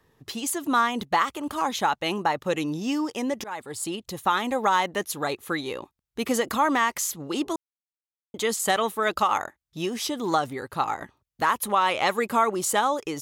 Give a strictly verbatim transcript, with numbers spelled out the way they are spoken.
Peace of mind back in car shopping by putting you in the driver's seat to find a ride that's right for you. Because at CarMax, we believe just settle for a car. You should love your car. That's why every car we sell is